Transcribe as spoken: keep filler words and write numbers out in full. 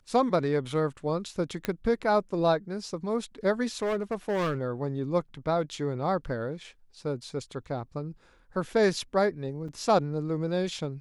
Somebody observed once that you could pick out the likeness of most every sort of a foreigner when you looked about you in our parish, said Sister Kaplan, her face brightening with sudden illumination.